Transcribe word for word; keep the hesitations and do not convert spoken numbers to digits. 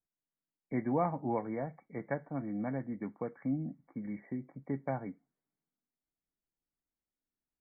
Édouard Ourliac est atteint d'une maladie de poitrine qui lui fait quitter Paris.